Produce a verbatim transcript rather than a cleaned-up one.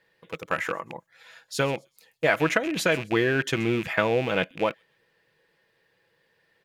put the pressure on more. So yeah, if we're trying to decide where to move Helm and at what